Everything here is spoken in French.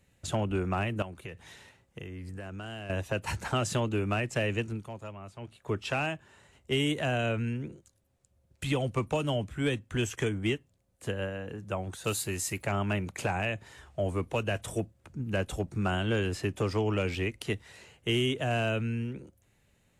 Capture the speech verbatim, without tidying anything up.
deux mètres, donc euh, évidemment, euh, faites attention deux mètres, ça évite une contravention qui coûte cher. Et euh, puis on peut pas non plus être plus que huit, euh, donc ça c'est, c'est quand même clair. On veut pas d'attroup, d'attroupement, là, c'est toujours logique. Et euh,